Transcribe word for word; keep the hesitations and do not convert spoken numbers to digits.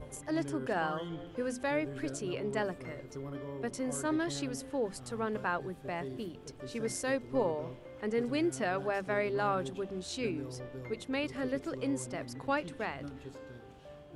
A little girl who was very pretty and delicate, but in summer she was forced to run about with bare feet. She was so poor, and in winter wear very large wooden shoes, which made her little insteps quite red.